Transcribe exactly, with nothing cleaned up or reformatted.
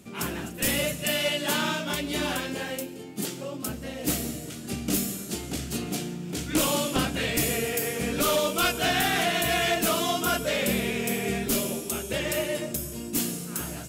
A las tres de la mañana y lo maté. Lo maté, lo maté, lo maté, lo maté. A las